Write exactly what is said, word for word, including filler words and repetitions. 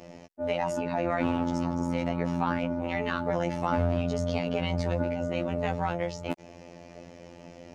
They ask you how you are, you just have to say that you're fine when you're not really fine, but you just can't get into it because they would never understand.